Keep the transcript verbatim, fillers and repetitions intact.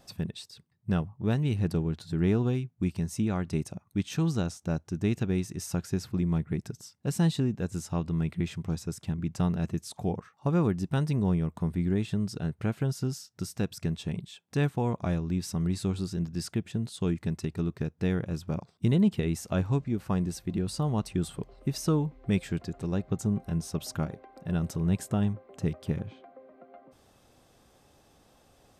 It's finished. Now, when we head over to the Railway, we can see our data, which shows us that the database is successfully migrated. Essentially, that is how the migration process can be done at its core. However, depending on your configurations and preferences, the steps can change. Therefore, I'll leave some resources in the description so you can take a look at there as well. In any case, I hope you find this video somewhat useful. If so, make sure to hit the like button and subscribe. And until next time, take care.